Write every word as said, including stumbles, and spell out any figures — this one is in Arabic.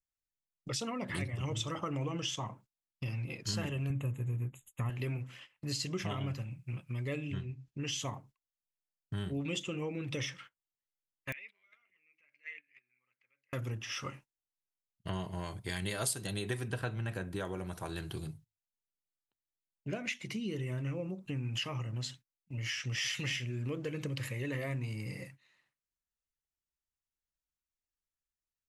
بس انا اقول لك حاجه، يعني جدا. هو بصراحه الموضوع مش صعب، يعني سهل امم. ان انت تت- تت- تتعلمه. الديستريبيوشن اه. عامه م- مجال امم. مش صعب، امم. وميزته ان هو منتشر. عيبه بقى ان انت هتلاقي المرتبات افريج شويه. اه. اه يعني اصلا يعني ديفيد ده خد منك قد ايه ولا ما اتعلمته كده؟ لا مش كتير، يعني هو ممكن شهر مثلا، مش مش مش المده اللي انت متخيلها يعني.